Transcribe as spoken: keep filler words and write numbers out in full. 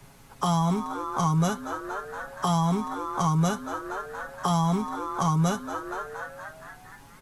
Arm, armor, arm, armor, arm, armor.